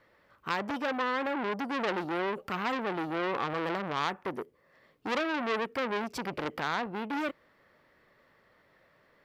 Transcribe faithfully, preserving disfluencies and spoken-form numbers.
அதிகமான முதுகு வலியும் கால் வலியும் அவங்கள வாட்டுது. இரவு முழுக்க விழிச்சுக்கிட்டு இருக்கா. விடிய